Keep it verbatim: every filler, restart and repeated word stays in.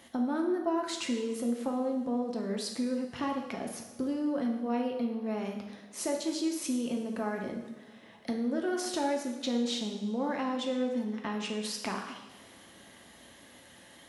Among the box trees and fallen boulders grew hepaticas, blue and white and red, such as you see in the garden, and little stars of gentian more azure than the azure sky.